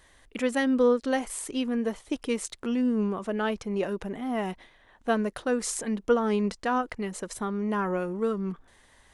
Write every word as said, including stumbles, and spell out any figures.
It resembled less even the thickest gloom of a night in the open air than the close and blind darkness of some narrow room.